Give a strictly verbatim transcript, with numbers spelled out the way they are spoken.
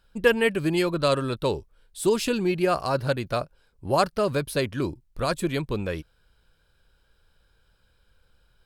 Internet వినియోగదారులతో social media ఆధారిత వార్తా web సైట్లు ప్రాచుర్యం పొందాయి.